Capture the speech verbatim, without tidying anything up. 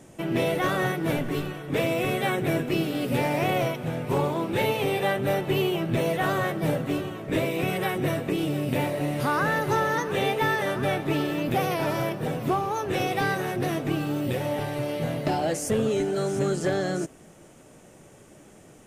मेरा नबी मेरा नबी है, वो मेरा नबी मेरा नबी मेरा नबी है। हाँ हाँ मेरा नबी है, वो मेरा नबी है। यासीन मुज़म्मिल